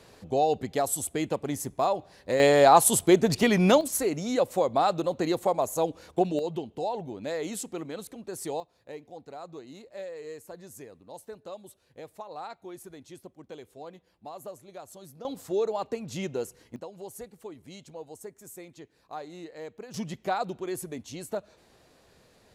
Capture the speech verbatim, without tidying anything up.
Golpe, que é a suspeita principal, é a suspeita de que ele não seria formado, não teria formação como odontólogo, né? É isso, pelo menos, que um T C O é, encontrado aí é, está dizendo. Nós tentamos é, falar com esse dentista por telefone, mas as ligações não foram atendidas. Então, você que foi vítima, você que se sente aí é, prejudicado por esse dentista,